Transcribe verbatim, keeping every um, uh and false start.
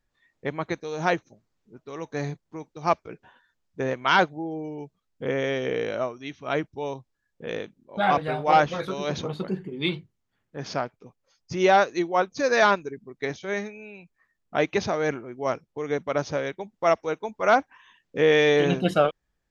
es más que todo es iPhone, de todo lo que es productos Apple, desde MacBook, eh, audífonos, iPod, eh, claro, Apple ya, Watch, por, por eso, todo eso. Por eso pues. te escribí. Exacto. Sí, a, igual sé de Android, porque eso es, en, hay que saberlo igual, porque para saber, para poder comparar, eh, tienes que saber